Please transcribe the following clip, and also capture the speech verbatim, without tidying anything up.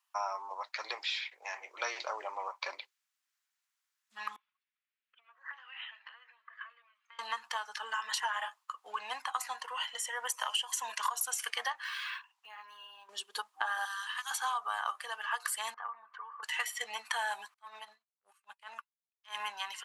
آه ما بتكلمش، يعني قليل قوي لما بتكلم. ان انت تطلع مشاعرك، وان انت اصلا تروح لثيرابيست او شخص متخصص في كده يعني مش بتبقى حاجة صعبة او كده، بالعكس يعني انت اول ما تروح وتحس ان انت مطمن وفي مكان آمن يعني في